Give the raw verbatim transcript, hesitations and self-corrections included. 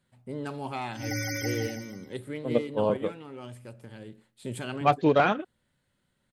innamorare e, e quindi no, io non lo riscatterei sinceramente. Maturana?